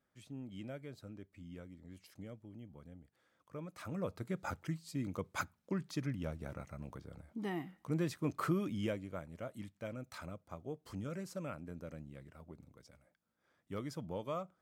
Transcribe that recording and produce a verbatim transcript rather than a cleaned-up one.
주신 이낙연 전 대표 이야기 중에서 중요한 부분이 뭐냐면 그러면 당을 어떻게 바꿀지, 그러니까 바꿀지를 이야기하라라는 거잖아요. 네. 그런데 지금 그 이야기가 아니라 일단은 단합하고 분열해서는 안 된다는 이야기를 하고 있는 거잖아요. 여기서 뭐가